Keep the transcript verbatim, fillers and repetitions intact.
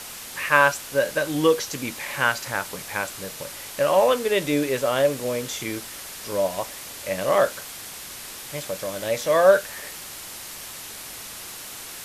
past the, that looks to be past halfway, past midpoint. And all I'm going to do is I am going to draw an arc. Okay, so I draw a nice arc.